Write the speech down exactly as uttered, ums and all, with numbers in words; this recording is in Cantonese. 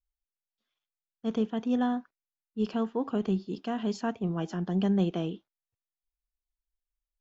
你哋快啲啦!二舅父佢哋而家喺沙田圍站等緊你哋